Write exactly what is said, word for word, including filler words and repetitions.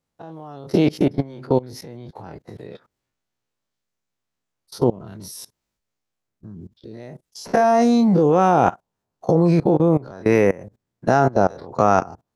あの、あの、定期的に交流戦にいっこ入ってて。そうなんです。うん、でね、北インドは小麦粉文化で、ランダとか